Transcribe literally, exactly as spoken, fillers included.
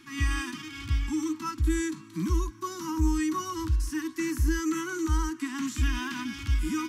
Nuk po ujmo se ti zemrën ma kem shem. Jo